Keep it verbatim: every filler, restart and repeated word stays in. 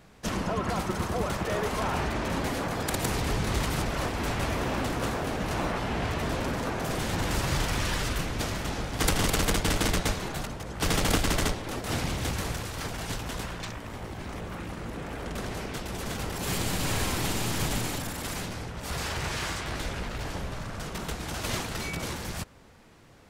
Helicopter support standing by.